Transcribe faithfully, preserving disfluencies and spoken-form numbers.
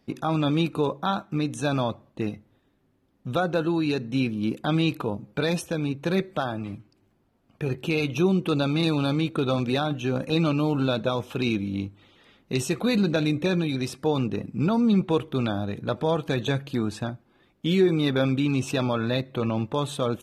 ha un amico a mezzanotte, va da lui a dirgli: amico, prestami tre pani, perché è giunto da me un amico da un viaggio e non ho nulla da offrirgli. E se quello dall'interno gli risponde: non mi importunare, la porta è già chiusa, io e i miei bambini siamo a letto, non posso alzare